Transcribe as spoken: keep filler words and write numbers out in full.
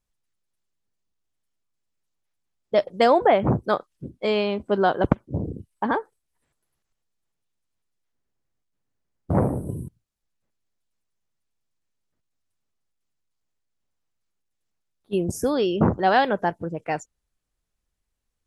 ¿De, de un B? No, eh, pues la, la... Ajá. Kinsui. La voy a anotar por si acaso.